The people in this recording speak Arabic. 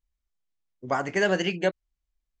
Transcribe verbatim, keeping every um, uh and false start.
وبعد كده مدريد جاب